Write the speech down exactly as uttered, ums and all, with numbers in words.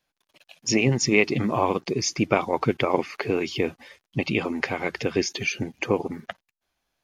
Sehenswert im Ort ist die barocke Dorfkirche mit ihrem charakteristischen Turm.